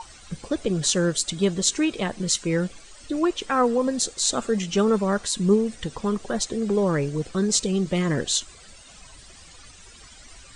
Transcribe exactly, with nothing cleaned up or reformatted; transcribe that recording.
The clipping serves to give the street atmosphere in which our woman's suffrage Joan of Arcs moved to conquest and glory with unstained banners.